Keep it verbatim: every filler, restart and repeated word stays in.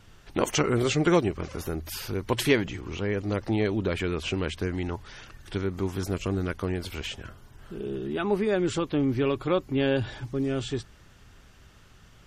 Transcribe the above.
No, w zeszłym tygodniu pan prezydent potwierdził, że jednak nie uda się dotrzymać terminu, który był wyznaczony na koniec września. Ja mówiłem już o tym wielokrotnie, ponieważ jest